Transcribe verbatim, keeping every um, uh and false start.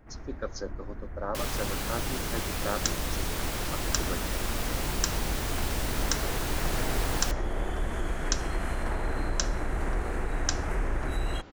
Specifikace tohoto práva se nachází v řadě právních předpisů a dokumentů.